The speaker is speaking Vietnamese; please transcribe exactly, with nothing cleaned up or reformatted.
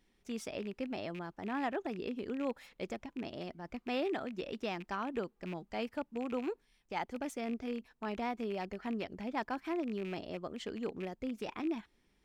chia sẻ những cái mẹo mà phải nói là rất là dễ hiểu luôn, để cho các mẹ và các bé nữa dễ dàng có được một cái khớp bú đúng. Dạ thưa bác sĩ Anh Thi, ngoài ra thì Kiều Khanh nhận thấy là có khá là nhiều mẹ vẫn sử dụng là ti giả nè,